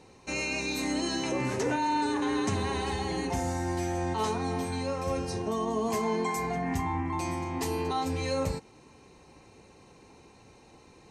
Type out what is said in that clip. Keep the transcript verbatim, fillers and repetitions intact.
I'm your